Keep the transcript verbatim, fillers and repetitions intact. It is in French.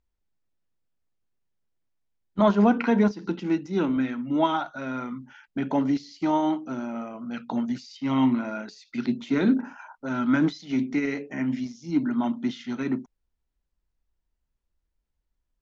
Non, je vois très bien ce que tu veux dire, mais moi, euh, mes convictions, euh, mes convictions euh, spirituelles, euh, même si j'étais invisible, m'empêcheraient de